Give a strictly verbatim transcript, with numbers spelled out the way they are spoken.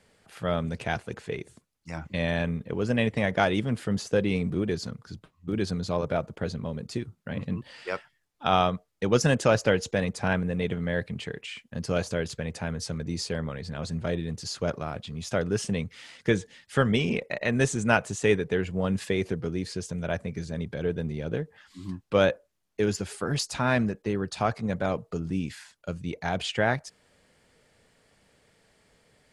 from the Catholic faith. Yeah. And it wasn't anything I got even from studying Buddhism, because Buddhism is all about the present moment too. Right. Mm-hmm. And yep. um, it wasn't until I started spending time in the Native American church, until I started spending time in some of these ceremonies, and I was invited into Sweat Lodge, and you start listening. Because for me, and this is not to say that there's one faith or belief system that I think is any better than the other, mm-hmm. but it was the first time that they were talking about belief of the abstract